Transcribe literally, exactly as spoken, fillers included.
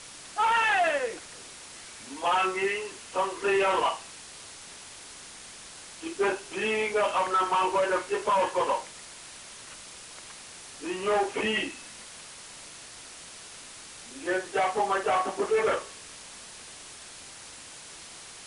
Hey! maa ngi sant yàlla ci bés bii nga xam ne maa ngi koy def ci Paoskoto di ñëw fii ngeen jàpp ma jàpp bu dëgër